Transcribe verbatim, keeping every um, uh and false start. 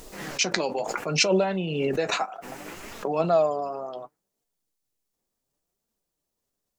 بشكل او باخر، فان شاء الله يعني ده يتحقق. وانا